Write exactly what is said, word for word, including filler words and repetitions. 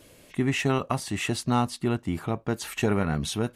Vyšel asi šestnáctiletý chlapec v červeném svetru